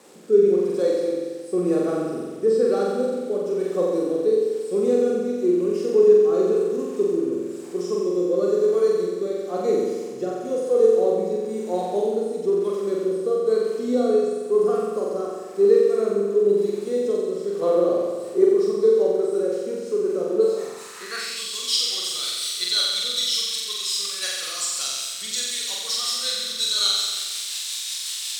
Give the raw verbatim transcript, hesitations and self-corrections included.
তৈরি করতে চাইছেন সোনিয়া গান্ধী। দেশের রাজনৈতিক পর্যবেক্ষকদের মতে সোনিয়া গান্ধীর এই নৈশভোজের আয়োজন গুরুত্বপূর্ণ। প্রসঙ্গত বলা যেতে পারে, দিন কয়েক আগে জাতীয় স্তরে অবিজেপি অকংগ্রেসি জোট গঠনের প্রস্তাব দেন টিআরএস প্রধান তথা তেলেঙ্গানার মুখ্যমন্ত্রী কে চন্দ্রশেখর রাও। এ প্রসঙ্গে কংগ্রেসের এক শীর্ষ নেতা বলেছেন, এটা শুধু নৈশভোজ নয়, এটা বিরোধী শক্তি প্রদর্শনের একটা রাস্তা। বিজেপির অপশাসনের বিরুদ্ধে যারা